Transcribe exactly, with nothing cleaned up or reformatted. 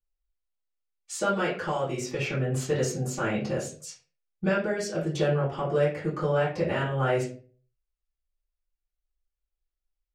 Some might call these fishermen citizen scientists, members of the general public who collect and analyze